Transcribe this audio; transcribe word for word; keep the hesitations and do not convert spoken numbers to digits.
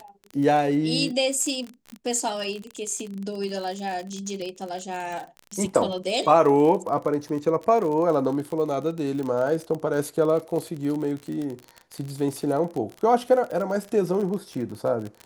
E E aí, desse pessoal aí, que esse doido ela já de direita, ela já se então, falou dele? parou, aparentemente ela parou, ela não me falou nada dele mais, então parece que ela conseguiu meio que se desvencilhar um pouco. Porque eu acho que era, era mais tesão enrustido, sabe?